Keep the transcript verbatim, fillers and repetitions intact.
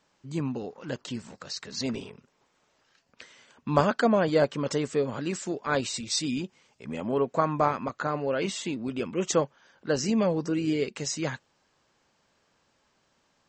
jimbo la Kivu Kaskazini. Mahakama ya Kimataifa ya Uhalifu I C C imeamuru kwamba makamu wa rais William Ruto lazima ahudhurie kesi yake